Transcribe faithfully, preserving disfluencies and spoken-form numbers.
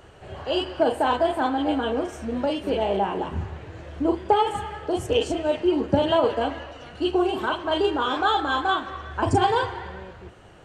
एक साधा सामान्य माणूस मुंबई फिरायला आला. नुकताच तो स्टेशनवरती उतरला होता की कोणी हाक मारली, मामा मामा. अचानक